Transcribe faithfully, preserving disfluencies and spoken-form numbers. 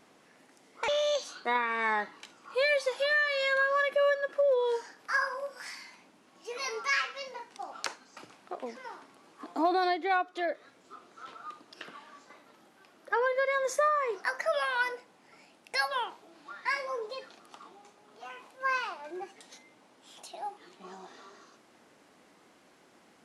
There. Here's here I am. I want to go in the pool. Oh, you can dive in the pool. Uh-oh. Hold on, I dropped her. I want to go down the slide. Oh, come on. Come on. I will get your friend. Too.